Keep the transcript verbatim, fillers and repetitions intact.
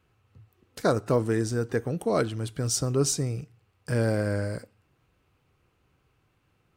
Cara, talvez eu até concorde, mas pensando assim, é...